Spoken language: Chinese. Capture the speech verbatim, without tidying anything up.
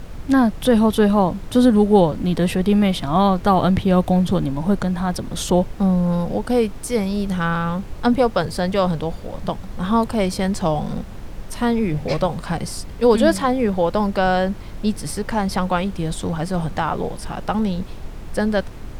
那最后最后就是如果你的学弟妹想要到 N P O 工作，你们会跟他怎么说？嗯，我可以建议他 N P O 本身就有很多活动，然后可以先从参与活动开始，因为我觉得参与活动跟你只是看相关议题的书还是有很大的落差。当你真的